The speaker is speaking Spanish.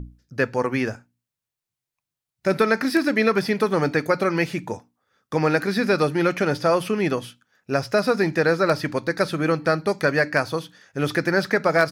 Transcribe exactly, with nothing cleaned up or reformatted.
de por vida. Tanto en la crisis de mil novecientos noventa y cuatro en México, como en la crisis de dos mil ocho en Estados Unidos, las tasas de interés de las hipotecas subieron tanto que había casos en los que tenías que pagar